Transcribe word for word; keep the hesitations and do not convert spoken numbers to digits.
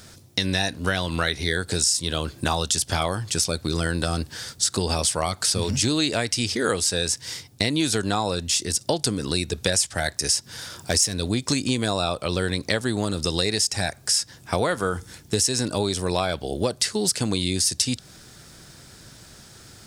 in that realm right here, because, you know, knowledge is power, just like we learned on Schoolhouse Rock. So mm-hmm. Julie I T Hero says, end user knowledge is ultimately the best practice. I send a weekly email out alerting everyone of the latest techs. However, this isn't always reliable. What tools can we use to teach?